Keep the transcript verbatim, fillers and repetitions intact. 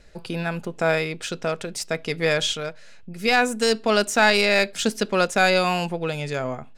nam tutaj przytoczyć takie, wiesz, gwiazdy, polecajek, wszyscy polecają, w ogóle nie działa.